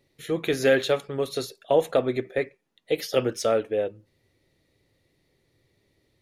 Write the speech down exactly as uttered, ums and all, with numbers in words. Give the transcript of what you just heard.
Für Fluggesellschaften muss das Aufgabegepäck extra bezahlt werden.